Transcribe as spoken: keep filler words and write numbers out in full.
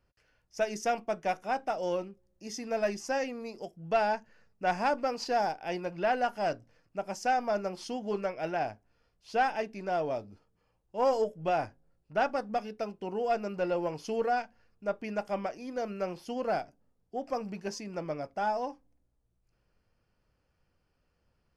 Sa isang pagkakataon, isinalaysay ni Uqba na habang siya ay naglalakad na kasama ng sugo ng ala, siya ay tinawag, "O Uqba, dapat ba kitang turuan ng dalawang sura na pinakamainam ng sura upang bigasin ng mga tao?"